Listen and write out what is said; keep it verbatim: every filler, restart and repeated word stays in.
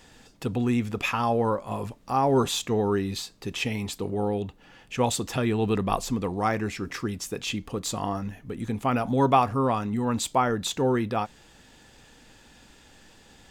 to believe the power of our stories to change the world. She'll also tell you a little bit about some of the writers' retreats that she puts on. But you can find out more about her on your inspired story dot com.